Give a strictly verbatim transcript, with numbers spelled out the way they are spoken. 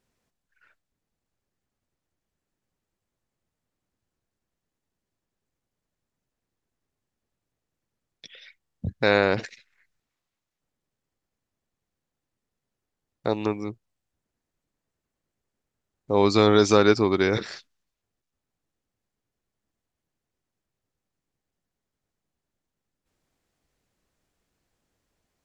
He, anladım. Ha, o zaman rezalet olur ya.